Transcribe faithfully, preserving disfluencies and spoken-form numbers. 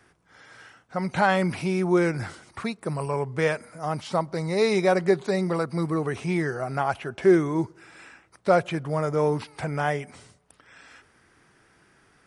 sometimes he would tweak them a little bit on something. Hey, you got a good thing, but let's move it over here a notch or two. Such is one of those tonight.